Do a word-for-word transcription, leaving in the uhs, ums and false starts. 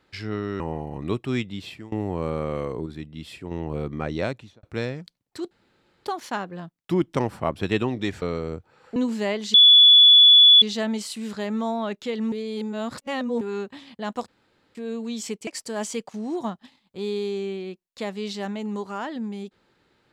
Je en auto-édition, heu, aux éditions, heu, Maya qui s'appelait? Tout en fable. Tout en fable. C'était donc des f heu Nouvelles, j'ai j'ai jamais su vraiment, heu, quel mes meurtraient, heu, l'import que oui, c'est texte assez court et qui avait jamais de morale, mais